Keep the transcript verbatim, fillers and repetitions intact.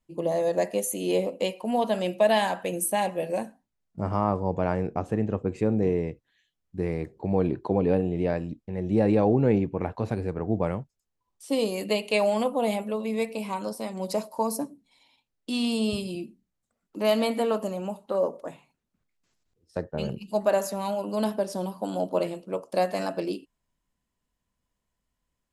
De verdad que sí, es, es como también para pensar, ¿verdad? Ajá, como para in- hacer introspección de, de cómo, le- cómo le va en el día, en el día a día a uno y por las cosas que se preocupa, ¿no? Sí, de que uno, por ejemplo, vive quejándose de muchas cosas y realmente lo tenemos todo, pues, en Exactamente. comparación a algunas personas como, por ejemplo, trata en la película.